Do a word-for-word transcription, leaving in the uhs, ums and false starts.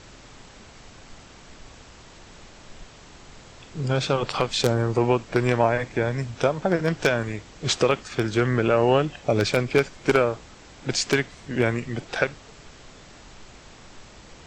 ماشي، ما تخافش يعني، نظبط الدنيا معاك يعني. انت اهم حاجة ان انت يعني اشتركت في الجيم الاول، علشان في ناس كتيرة بتشترك يعني بتحب